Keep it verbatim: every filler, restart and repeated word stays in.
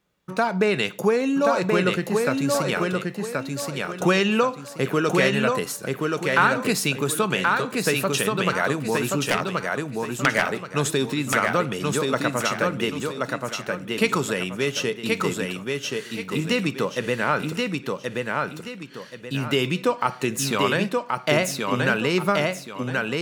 Bene, quello da, è quello bene, che ti è stato insegnato, quello che ti è stato insegnato. Quello è quello che hai nella testa, è quello che hai anche nella se in questo momento anche stai facendo magari un buon risultato, magari un buon risultato, magari non stai utilizzando al meglio la capacità di debito, la capacità di debito. Che cos'è invece che cos'è invece il debito? Il debito è ben altro. Il debito è ben altro. Il debito, attenzione, è una leva, è una leva